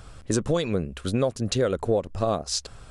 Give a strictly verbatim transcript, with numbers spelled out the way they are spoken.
His appointment was not until a quarter past.